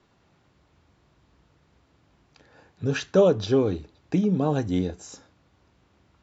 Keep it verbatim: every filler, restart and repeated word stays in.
ну что джой ты молодец